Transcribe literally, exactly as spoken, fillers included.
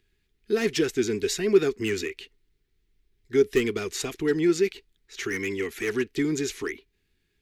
Life just isn't the same without music. Good thing about software music, streaming your favorite tunes is free.